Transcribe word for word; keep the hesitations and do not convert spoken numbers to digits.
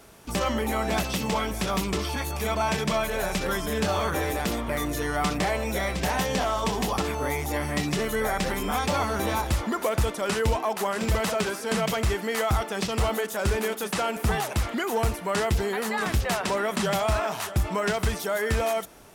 Some me know that you want some. Shake your body, body, let's praise the Lord. Dance around and get that low. Raise your hands everywhere, bring my girl. Me about to tell you what I want. Better listen up and give me your attention while me telling you to stand fresh. Me want more of him, more of joy, more of his joy, love.